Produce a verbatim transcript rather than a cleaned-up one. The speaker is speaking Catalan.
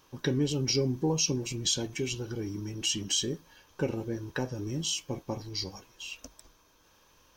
El que més ens omple són els missatges d'agraïment sincer que rebem cada mes per part d'usuaris.